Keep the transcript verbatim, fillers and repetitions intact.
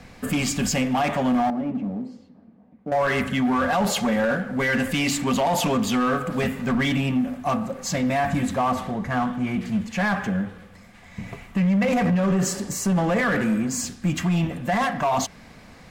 Feast of Saint Michael and All Angels, or if you were elsewhere where the feast was also observed with the reading of Saint Matthew's Gospel account, the eighteenth chapter, then you may have noticed similarities between that Gospel